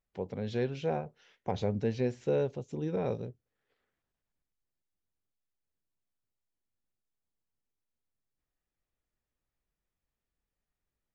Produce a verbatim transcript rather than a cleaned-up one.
para o estrangeiro já, pá, já não tens essa facilidade.